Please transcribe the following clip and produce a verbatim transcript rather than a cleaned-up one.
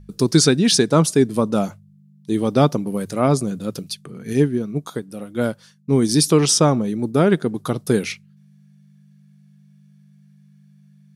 то ты садишься, и там стоит вода. И вода там бывает разная, да, там типа Evian, ну, какая-то дорогая. Ну, и здесь то же самое. Ему дали как бы кортеж.